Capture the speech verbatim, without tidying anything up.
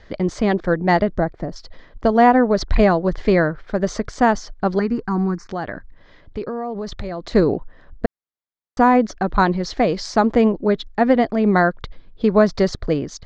and Sandford met at breakfast. The latter was pale with fear for the success of Lady Elmwood's letter. The Earl was pale too, but besides upon his face something which evidently marked he was displeased.